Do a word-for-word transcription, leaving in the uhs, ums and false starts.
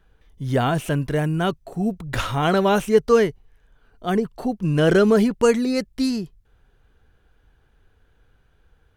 या संत्र्यांना खूप घाण वास येतोय आणि खूप नरमही पडलीयेत ती.